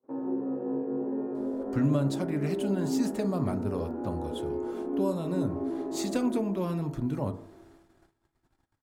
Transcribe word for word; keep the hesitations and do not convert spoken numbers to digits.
불만 처리를 해주는 시스템만 만들었던 거죠. 또 하나는 시장 정도 하는 분들은